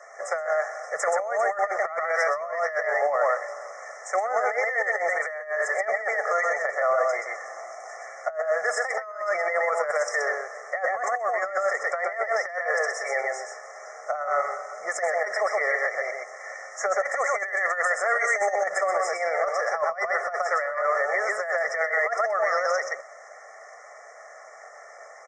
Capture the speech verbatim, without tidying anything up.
It's a, it's a always work in progress, we're always adding more. So one of the major things we've added is ambient occlusion technology. Uh, this technology enables us to add much more realistic dynamic shadows to scenes um, using a pixel shader technique. So the pixel shader reverses every single pixel in the scene and looks at how light reflects around and uses that to generate much more realistic